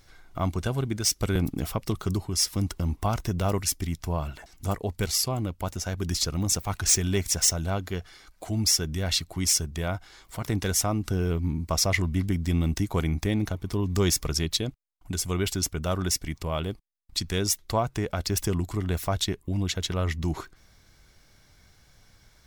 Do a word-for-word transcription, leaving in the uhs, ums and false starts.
Am putea vorbi despre faptul că Duhul Sfânt împarte daruri spirituale. Doar o persoană poate să aibă discernământ, să facă selecția, să aleagă cum să dea și cui să dea. Foarte interesant pasajul biblic din întâi Corinteni, capitolul doisprezece, unde se vorbește despre darurile spirituale. Citez, toate aceste lucruri le face unul și același Duh.